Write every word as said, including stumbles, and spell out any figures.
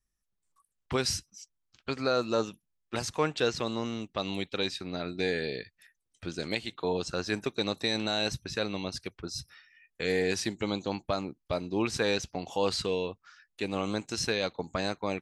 Pues, pues las, las, las conchas son un pan muy tradicional de, pues de México. O sea, siento que no tiene nada de especial, nomás que pues eh, es simplemente un pan, pan dulce, esponjoso, que normalmente se acompaña con el